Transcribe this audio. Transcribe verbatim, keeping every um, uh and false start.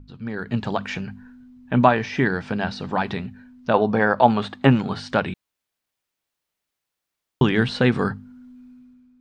of mere intellection, and by a sheer finesse of writing that will bear almost endless study. Peculiar savor.